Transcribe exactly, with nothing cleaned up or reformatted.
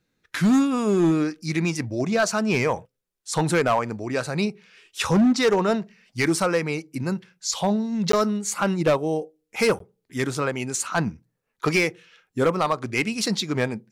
그 이름이 이제 모리아산이에요. 성서에 나와 있는 모리아산이 현재로는 예루살렘에 있는 성전산이라고 해요. 예루살렘에 있는 산. 그게 여러분 아마 그 내비게이션 찍으면